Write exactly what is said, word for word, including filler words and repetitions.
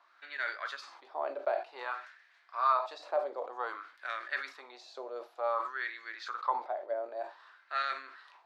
You know, I just behind the back here, I uh, just haven't got the room. Um, everything is sort of uh, really, really sort of compact around there. Um,